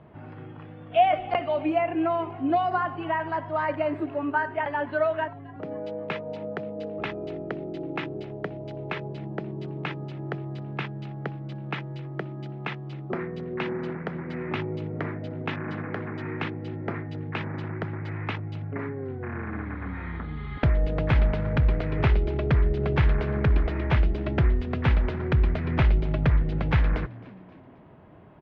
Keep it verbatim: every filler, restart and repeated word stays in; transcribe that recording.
Este gobierno no va a tirar la toalla en su combate a las drogas.